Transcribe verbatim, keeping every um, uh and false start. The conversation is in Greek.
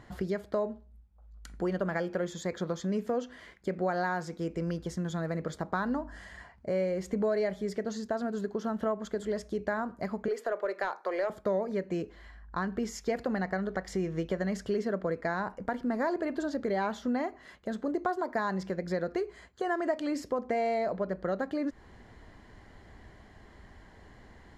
φύγει αυτό, που είναι το μεγαλύτερο ίσως έξοδο συνήθως και που αλλάζει και η τιμή και συνήθως ανεβαίνει προς τα πάνω. Ε, στην πορεία αρχίζεις και το συζητάς με τους δικούς σου ανθρώπους και τους λες: κοίτα, έχω κλείσει τα αεροπορικά. Το λέω αυτό γιατί αν πεις σκέφτομαι να κάνω το ταξίδι και δεν έχεις κλείσει αεροπορικά, υπάρχει μεγάλη περίπτωση να σε επηρεάσουν και να σου πούν τι πας να κάνεις και δεν ξέρω τι, και να μην τα κλείσεις ποτέ. Οπότε πρώτα κλείνεις